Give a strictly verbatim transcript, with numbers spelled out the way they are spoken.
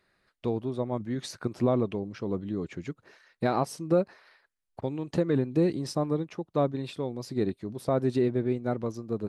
Doğduğu zaman büyük sıkıntılarla doğmuş olabiliyor o çocuk. Yani aslında konunun temelinde insanların çok daha bilinçli olması gerekiyor. Bu sadece ebeveynler bazında da